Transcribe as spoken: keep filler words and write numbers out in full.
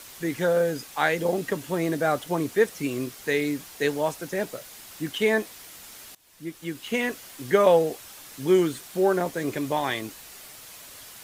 because I don't complain about twenty fifteen. They they lost to Tampa. You can't you, you can't go lose four nothing combined